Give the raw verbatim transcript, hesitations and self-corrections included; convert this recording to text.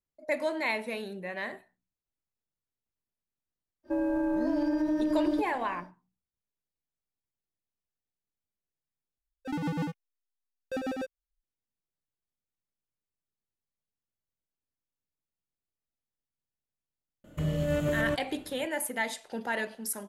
Pegou neve ainda, né? E como que é lá? Ah, é pequena a cidade, tipo, comparando com São